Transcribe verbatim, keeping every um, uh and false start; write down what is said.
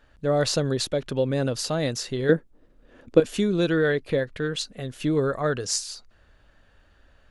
There are some respectable men of science here, but few literary characters and fewer artists.